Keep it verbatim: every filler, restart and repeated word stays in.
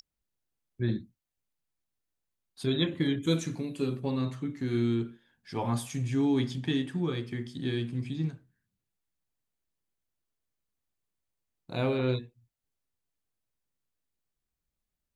Mais ça veut dire que toi, tu comptes prendre un truc, euh, genre un studio équipé et tout, avec, euh, qui- avec une cuisine? Ah ouais, ouais.